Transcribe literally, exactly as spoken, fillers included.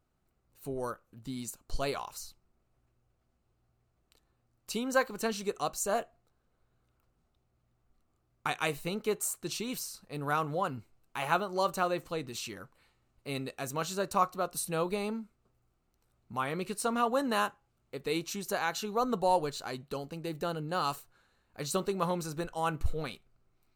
for these playoffs. Teams that could potentially get upset, I, I think it's the Chiefs in round one. I haven't loved how they've played this year. And as much as I talked about the snow game, Miami could somehow win that if they choose to actually run the ball, which I don't think they've done enough. I just don't think Mahomes has been on point.